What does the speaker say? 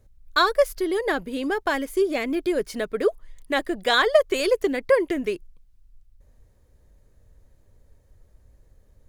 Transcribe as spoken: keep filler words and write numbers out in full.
ఆగస్టులో నా బీమా పాలసీ యాన్యుటీ వచ్చినప్పుడు నాకు గాల్లో తేలుతున్నట్టు ఉంటుంది.